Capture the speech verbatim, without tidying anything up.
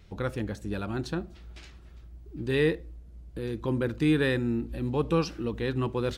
democracia en Castilla-La Mancha, de eh, convertir en, en votos lo que es no poder